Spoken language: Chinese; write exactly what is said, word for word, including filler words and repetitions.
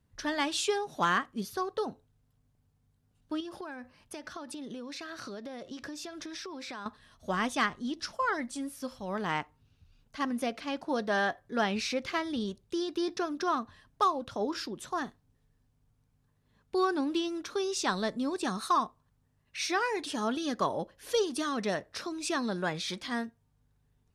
传来喧哗与骚动。不一会儿，在靠近流沙河的一棵香椿树上滑下一串金丝猴来，它们在开阔的卵石滩里跌跌撞撞，抱头鼠窜。波农丁吹响了牛角号，十二条猎狗吠叫着冲向了卵石滩。